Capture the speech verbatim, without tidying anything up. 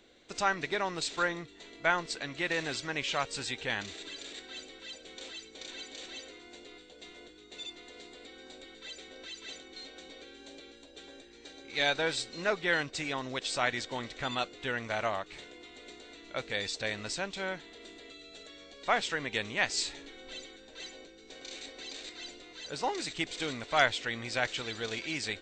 The time to get on the spring, bounce, and get in as many shots as you can. Yeah, there's no guarantee on which side he's going to come up during that arc. Okay, stay in the center. Fire stream again, yes! As long as he keeps doing the fire stream, he's actually really easy.